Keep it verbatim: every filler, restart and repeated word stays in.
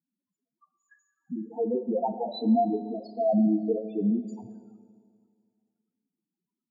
Il provoque le renforcement des classements administrationnels.